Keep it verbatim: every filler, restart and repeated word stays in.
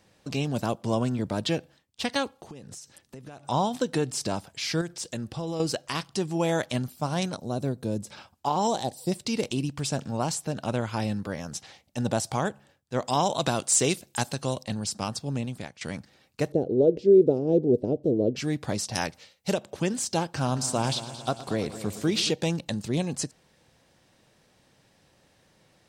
game without blowing your budget? Check out Quince. They've got all the good stuff, shirts and polos, activewear and fine leather goods, all at fifty to eighty percent less than other high-end brands. And the best part? They're all about safe, ethical, and responsible manufacturing. Get that luxury vibe without the luxury price tag. Hit up quince.com slash upgrade for free shipping and three hundred sixty